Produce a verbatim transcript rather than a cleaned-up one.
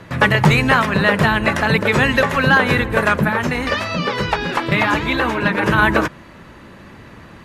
அட தீனா உள்ள டானு தலைக்கு வெல்டு ஃபுல்லா இருக்கிற பேனு ஏ அகில உலக நாடும்